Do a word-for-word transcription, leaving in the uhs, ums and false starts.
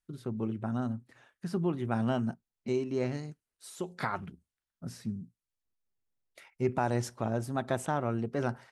do seu bolo de banana? Porque o seu bolo de banana, ele é socado, assim. Ele parece quase uma caçarola, ele é pesado.